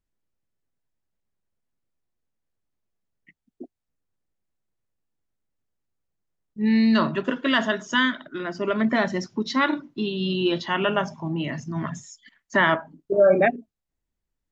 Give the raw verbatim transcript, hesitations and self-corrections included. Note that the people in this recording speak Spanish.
No, yo creo que la salsa la solamente la sé escuchar y echarla a las comidas, no más. O sea, ¿puedo bailar?